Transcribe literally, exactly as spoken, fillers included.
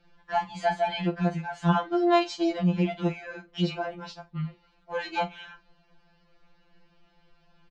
がんに刺される数がさんぶんのいち程度に減るという記事がありました。うん、これで